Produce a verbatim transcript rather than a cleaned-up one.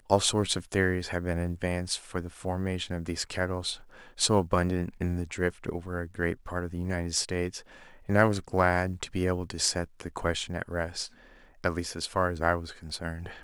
All sorts of theories have been advanced for the formation of these kettles, so abundant in the drift over a great part of the United States, and I was glad to be able to set the question at rest, at least as far as I was concerned.